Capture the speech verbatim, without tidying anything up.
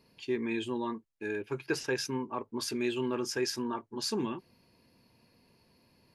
ki mezun olan e, fakülte sayısının artması, mezunların sayısının artması mı?